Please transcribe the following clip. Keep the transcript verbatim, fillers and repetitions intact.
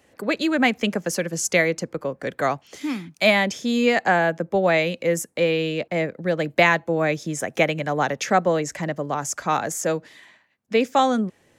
what you might think of as sort of a stereotypical good girl. Hmm. And he, uh, the boy, is a, a really bad boy. He's like getting in a lot of trouble. He's kind of a lost cause. So they fall in